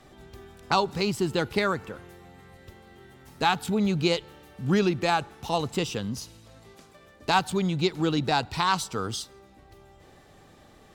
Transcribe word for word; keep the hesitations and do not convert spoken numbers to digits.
outpaces their character. That's when you get really bad politicians. That's when you get really bad pastors.